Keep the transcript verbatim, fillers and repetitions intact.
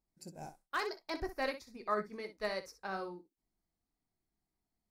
to that. I'm empathetic to the argument that uh,